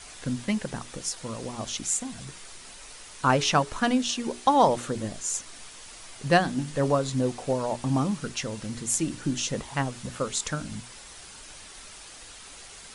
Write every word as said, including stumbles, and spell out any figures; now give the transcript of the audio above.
Then think about this for a while, she said. I shall punish you all for this. Then there was no quarrel among her children to see who should have the first turn.